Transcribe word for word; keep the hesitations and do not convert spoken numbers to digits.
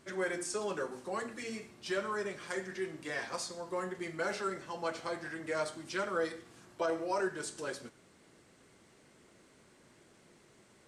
Graduated cylinder, we're going to be generating hydrogen gas, and we're going to be measuring how much hydrogen gas we generate by water displacement.